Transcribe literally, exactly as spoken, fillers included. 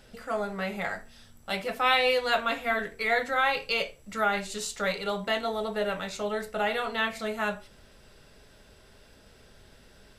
curling my hair. Like if I let my hair air dry, it dries just straight. It'll bend a little bit at my shoulders, but I don't naturally have